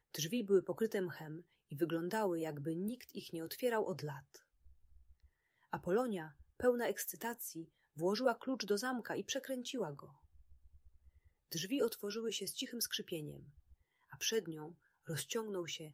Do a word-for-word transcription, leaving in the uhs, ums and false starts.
Drzwi były pokryte mchem i wyglądały, jakby nikt ich nie otwierał od lat. Apolonia, pełna ekscytacji, włożyła klucz do zamka i przekręciła go. Drzwi otworzyły się z cichym skrzypieniem, a przed nią rozciągnął się